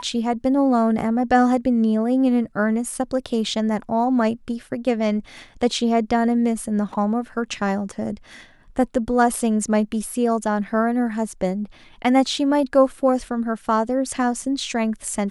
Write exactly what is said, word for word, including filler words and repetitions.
she had been alone, Amabel had been kneeling in an earnest supplication that all might be forgiven that she had done amiss in the home of her childhood, that the blessings might be sealed on her and her husband, and that she might go forth from her father's house in strength sent